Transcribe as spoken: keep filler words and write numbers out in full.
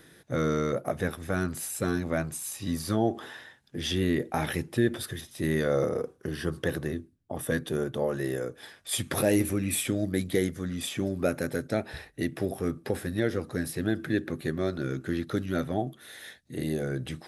Euh, à vers vingt-cinq, vingt-six ans, j'ai arrêté parce que j'étais, euh, je me perdais. En fait, euh, dans les euh, supra-évolutions, méga-évolutions, batatata. Et pour, euh, pour finir, je reconnaissais même plus les Pokémon euh, que j'ai connus avant. Et euh, du